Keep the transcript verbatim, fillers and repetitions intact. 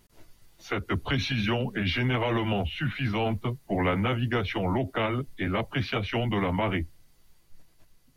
Cette précision est généralement suffisante pour la navigation locale et l'appréciation de la marée.